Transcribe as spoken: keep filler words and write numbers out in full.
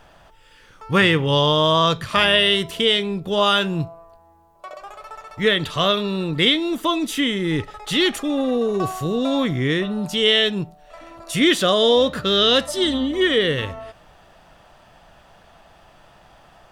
为我开天关。愿乘凌风去，直出浮云间。举手可近月。